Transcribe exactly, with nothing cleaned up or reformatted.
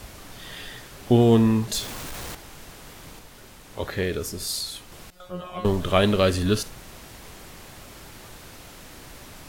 Und okay, das ist, keine Ahnung, dreiunddreißig Listen.